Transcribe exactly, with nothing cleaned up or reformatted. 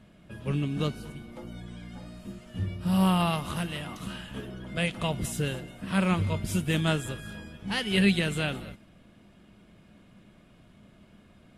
burnimda tutdi. Ha, hali yo'q. Bay qopisi, Harran qopisi demazdik. Har yeri gazardi.